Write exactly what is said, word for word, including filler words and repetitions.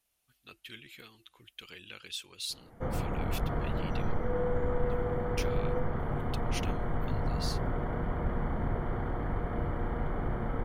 Natürlicher und kultureller Ressourcen verläuft bei jedem Nongcha-Unterstamm anders.